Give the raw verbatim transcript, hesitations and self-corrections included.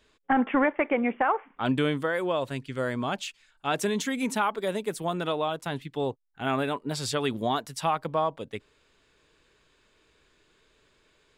I'm terrific. And yourself? I'm doing very well. Thank you very much. Uh, it's an intriguing topic. I think it's one that a lot of times people, I don't know, they don't necessarily want to talk about, but they